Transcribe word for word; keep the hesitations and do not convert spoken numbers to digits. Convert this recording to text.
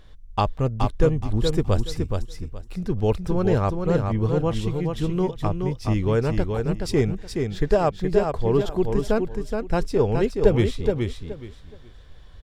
আপনার দিকটা আমি বুঝতে পারছি, কিন্তু বর্তমানে আপনার বিবাহবার্ষিকীর জন্য আপনি যে গয়নাটা খুঁজছেন সেটা আপনি যা খরচ করতে চান তার চেয়ে অনেকটা বেশি।